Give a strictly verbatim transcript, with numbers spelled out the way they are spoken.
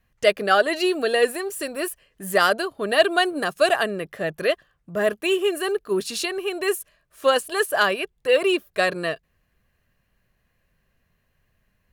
Technology ملٲزم سٕندس زیادٕ ہُنر مند نفر اننہٕ خٲطرٕ بھرتی ہنزن کوششن ہٕنٛدس فٲصلس آیہ تعریف کرنہٕ۔